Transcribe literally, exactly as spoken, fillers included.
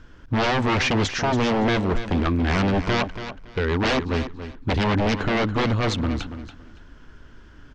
Moreover, she was truly in love with the young man, and thought, very rightly, that he would make her a good husband.